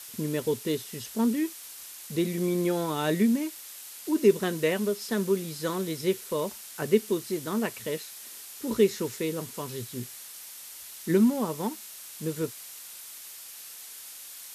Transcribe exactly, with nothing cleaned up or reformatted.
numérotés suspendus, des lumignons à allumer ou des brins d'herbe symbolisant les efforts à déposer dans la crèche pour réchauffer l'enfant Jésus. Le mot « avant » ne veut